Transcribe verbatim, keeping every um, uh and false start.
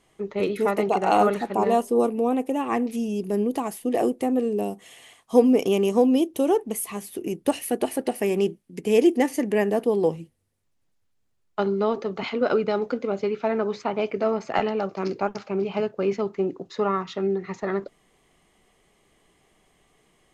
متهيألي فعلا وتحط كده اه هحاول وتحط عليها اخليها. صور موانا كده. عندي بنوته عسول قوي بتعمل هم يعني هوم ميد تورت، بس حسو... تحفه تحفه تحفه يعني، بتهيألي نفس البراندات والله. الله، طب ده حلو قوي، ده ممكن تبعتيلي فعلا ابص عليها كده واسالها لو تعمل تعرف تعملي حاجه كويسه وتن... وبسرعه، عشان حاسه ان انا